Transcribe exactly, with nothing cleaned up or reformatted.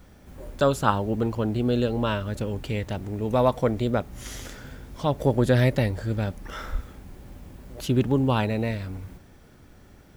เจ้าสาวกูเป็นคนที่ไม่เรื่องมากเขาจะโอเคแต่มึงรู้ป่ะว่าคนที่แบบครอบครัวกูจะให้แต่งคือแบบชีวิตวุ่นวายแน่ๆ